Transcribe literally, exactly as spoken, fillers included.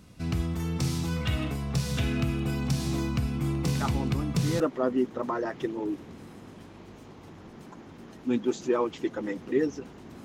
A Rondônia inteira para vir trabalhar aqui no, no industrial onde fica a minha empresa.